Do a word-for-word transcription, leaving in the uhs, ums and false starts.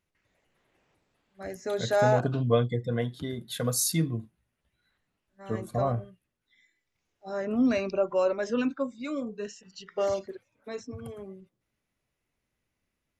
Mas eu Aqui tem uma já. outra de um bunker também que, que chama Silo. Já Ah, ouviu falar? então. Ai, não lembro agora, mas eu lembro que eu vi um desses de bunker, mas não.